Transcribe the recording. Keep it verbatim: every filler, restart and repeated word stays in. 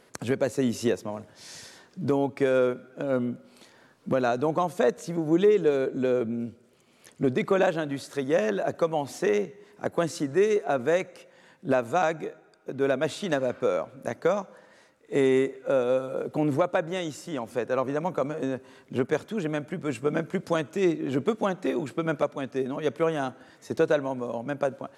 Je vais passer ici à ce moment-là. Donc, euh, euh, voilà. Donc, en fait, si vous voulez, le, le, le décollage industriel a commencé à coïncider avec la vague de la machine à vapeur, d'accord ? Et euh, qu'on ne voit pas bien ici, en fait. Alors, évidemment, comme euh, je perds tout, j'ai même plus, je ne peux même plus pointer. Je peux pointer ou je ne peux même pas pointer. Non, il n'y a plus rien. C'est totalement mort, même pas de point.